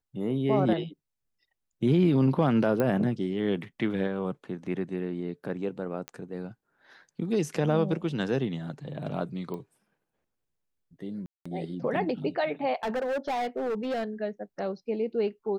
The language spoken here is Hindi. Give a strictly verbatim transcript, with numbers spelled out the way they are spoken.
यही यही फौरन। यही यही उनको अंदाजा है ना कि ये एडिक्टिव है, और फिर धीरे धीरे ये करियर बर्बाद कर देगा। क्योंकि इसके अलावा फिर हम्म। कुछ नजर ही नहीं आता यार आदमी को। दिन भर नहीं, यही थोड़ा दिन काम। डिफिकल्ट है, अगर वो चाहे तो वो भी अर्न कर सकता है, उसके लिए तो एक